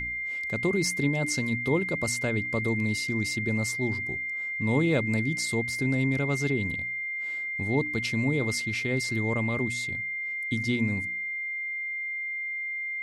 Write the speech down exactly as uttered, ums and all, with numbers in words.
которые стремятся не только поставить подобные силы себе на службу, но и обновить собственное мировоззрение. Вот почему я восхищаюсь Леором Арусси, идейным